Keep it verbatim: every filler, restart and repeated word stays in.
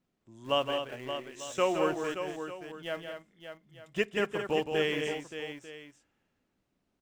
Love it, I love it. So worth it. So worth it. Yeah, yeah, yeah. Get there for both days.